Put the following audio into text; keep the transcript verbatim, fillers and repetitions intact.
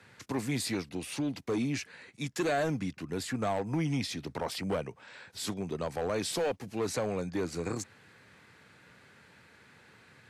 províncias do sul do país e terá âmbito nacional no início do próximo ano. Segundo a nova lei, só a população holandesa